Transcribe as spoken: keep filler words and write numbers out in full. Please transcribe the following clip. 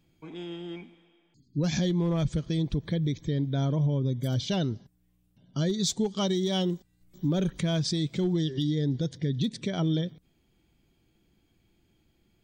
waxay munaafiqiintu ka dhigteen daarahooda gaashaan ay isku qariyaan markaasay ka weeciyeen dadka jidka alle